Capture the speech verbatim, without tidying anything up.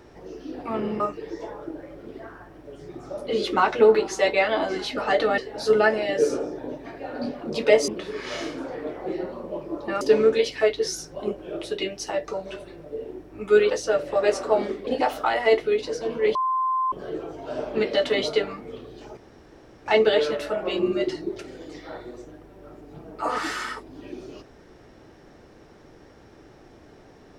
Und ich mag Logik sehr gerne, also ich behalte mein, solange es die besten, ja, die Möglichkeit ist, und zu dem Zeitpunkt würde ich besser vorwärts kommen. Weniger Freiheit würde ich das natürlich mit natürlich dem einberechnet von wegen mit oh.